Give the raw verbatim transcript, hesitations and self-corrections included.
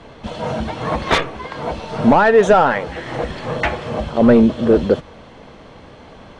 My design. I mean, the, the